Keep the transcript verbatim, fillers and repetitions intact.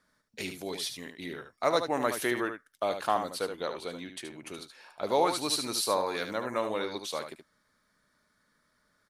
a voice in your ear. I like one of my favorite uh, comments I ever got was on YouTube, which was, I've always listened to Sully. I've never known what he looks like.